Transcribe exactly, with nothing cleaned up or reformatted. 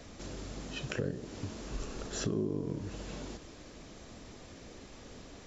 should try. So